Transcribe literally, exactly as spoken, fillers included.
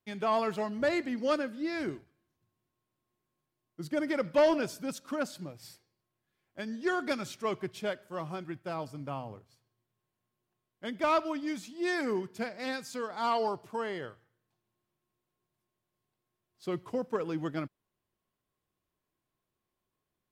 million dollars, or maybe one of you is going to get a bonus this Christmas, and you're going to stroke a check for one hundred thousand dollars. And God will use you to answer our prayer. So corporately, we're going to